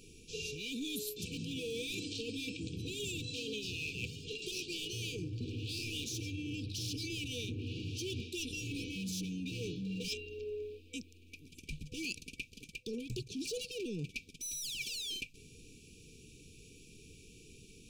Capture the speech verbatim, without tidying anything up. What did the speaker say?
সেই স্থানীয় তবে ফুলতলা তবে এই সম্মুখ সমরে যুদ্ধ করবার সঙ্গে এই তলাটা খুলছে না কেন?